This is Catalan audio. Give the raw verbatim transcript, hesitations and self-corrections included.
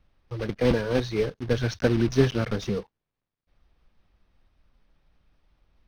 americana a Àsia desestabilitzés la regió.